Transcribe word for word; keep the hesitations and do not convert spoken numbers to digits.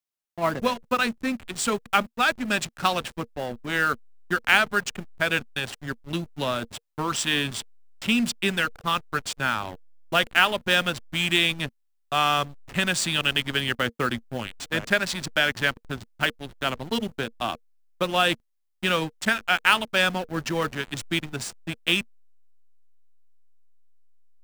part of well, it. Well, but I think, so I'm glad you mentioned college football, where your average competitiveness for your blue bloods versus teams in their conference now, like Alabama's beating um, Tennessee on any given year by thirty points. Right. And Tennessee's a bad example because the type got them a little bit up. But like, you know, ten, uh, Alabama or Georgia is beating the, the eighth